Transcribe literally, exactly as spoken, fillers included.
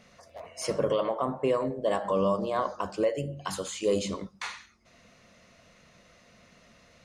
Se proclamó campeón de la Colonial Athletic Association.